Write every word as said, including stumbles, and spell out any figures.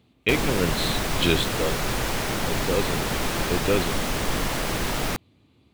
ignorance just uh, it doesn't it doesn't